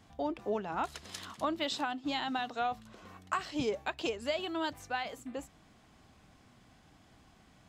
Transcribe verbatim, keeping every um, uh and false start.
und Olaf. Und wir schauen hier einmal drauf. Ach hier, okay, Serie Nummer zwei ist ein bisschen